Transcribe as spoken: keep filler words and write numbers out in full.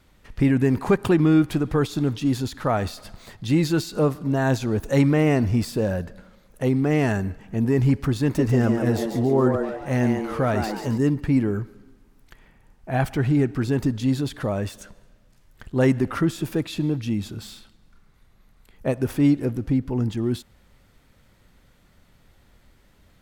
Peter then quickly moved to the person of Jesus Christ. Jesus of Nazareth, a man, he said, a man. And then he presented him as Lord and Christ. And then Peter, after he had presented Jesus Christ, laid the crucifixion of Jesus at the feet of the people in Jerusalem.